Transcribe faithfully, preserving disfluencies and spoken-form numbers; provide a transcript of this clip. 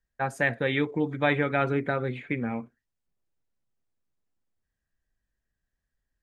Tá certo. Aí o clube vai jogar as oitavas de final.